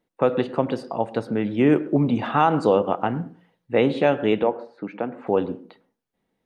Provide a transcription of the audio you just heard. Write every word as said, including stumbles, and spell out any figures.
Folglich kommt es auf das Milieu um die Harnsäure an, welcher Redoxzustand vorliegt.